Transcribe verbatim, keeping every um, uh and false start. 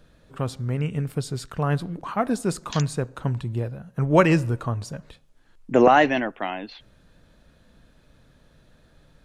across many Infosys clients. How does this concept come together? And what is the concept? The Live Enterprise